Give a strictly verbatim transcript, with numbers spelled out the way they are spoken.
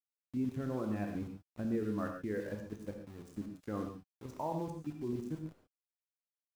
The internal anatomy, I may remark here, as dissecting his suit has shown, was almost equally simple.